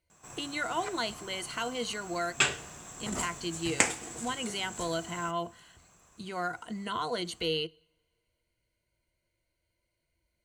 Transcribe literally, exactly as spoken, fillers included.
In your own life, Liz, how has your work impacted you? One example of how your knowledge base